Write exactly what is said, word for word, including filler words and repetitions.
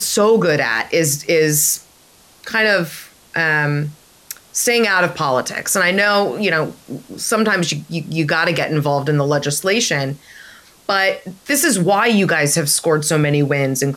so good at is is kind of um, staying out of politics. And I know, you know, sometimes you, you, you got to get involved in the legislation, but this is why you guys have scored so many wins,